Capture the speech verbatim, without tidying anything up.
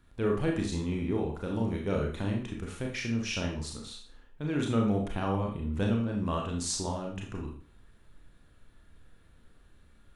There are papers in New York that long ago came to perfection of shamelessness, and there is no more power in venom and mud and slime to pollute.